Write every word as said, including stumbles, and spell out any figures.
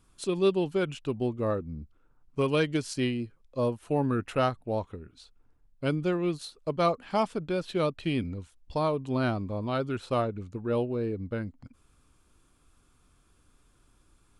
It's a little vegetable garden, the legacy of former track walkers. And there was about half a desyatin of plowed land on either side of the railway embankment.